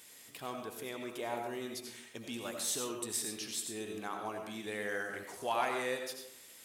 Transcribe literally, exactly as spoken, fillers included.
come to family gatherings and be like so disinterested and not want to be there and quiet.